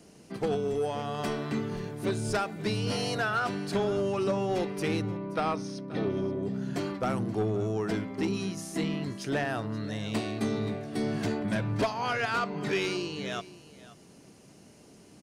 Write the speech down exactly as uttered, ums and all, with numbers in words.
på. För Sabina tål och tittas på, där hon går ut i sin klänning med bara ben.